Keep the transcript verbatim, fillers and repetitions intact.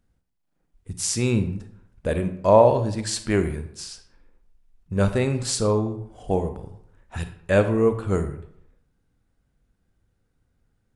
It seemed that in all his experience, nothing so horrible had ever occurred.